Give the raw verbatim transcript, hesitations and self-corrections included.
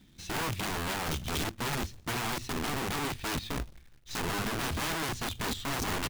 Se eu violar os digitais, para receber o benefício. Se não removerem essas pessoas,